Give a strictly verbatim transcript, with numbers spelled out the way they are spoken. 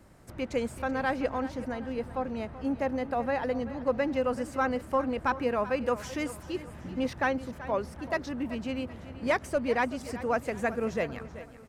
Bezpieczeństwa. Na razie on się znajduje w formie internetowej, ale niedługo będzie rozesłany w formie papierowej do wszystkich mieszkańców Polski, tak żeby wiedzieli, jak sobie radzić w sytuacjach zagrożenia.